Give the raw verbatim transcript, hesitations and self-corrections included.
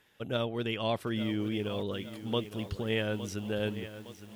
Now where they offer you, you know, like monthly plans and then